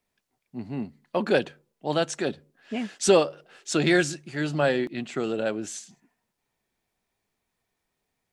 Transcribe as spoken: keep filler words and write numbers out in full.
Mm-hmm. Oh, good. Well, that's good. Yeah. So, so here's, here's my intro that I was